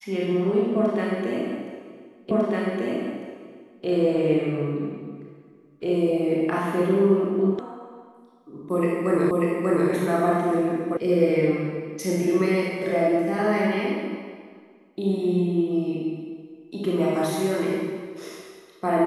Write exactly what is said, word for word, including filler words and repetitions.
sí es muy importante, importante eh, eh, hacer un, un por, bueno, por, bueno, es una parte de eh, sentirme realizada en él y, y que me apasione. Para